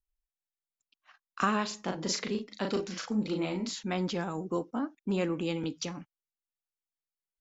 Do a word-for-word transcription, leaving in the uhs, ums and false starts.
Ha estat descrit a tots els continents menys a Europa i a l'Orient Mitjà.